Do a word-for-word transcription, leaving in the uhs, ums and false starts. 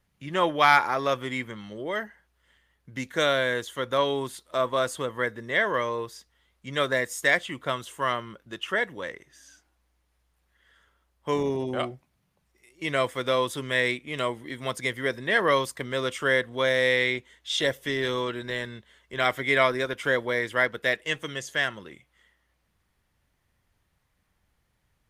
You know why I love it even more? Because for those of us who have read the Narrows, you know that statue comes from the Treadways, who, yeah. you know, for those who may, you know, once again, if you read the Narrows, Camilla Treadway, Sheffield, and then, you know, I forget all the other Treadways, right? But that infamous family.